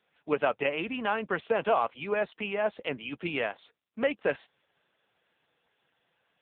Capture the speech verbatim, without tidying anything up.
with up to eighty-nine percent off U S P S and U P S. Make the